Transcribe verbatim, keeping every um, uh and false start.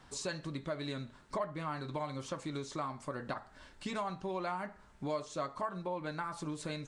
sent to the pavilion, caught behind the bowling of Shafiul Islam for a duck. Kieron Pollard was uh, caught on ball by Nasser Hussain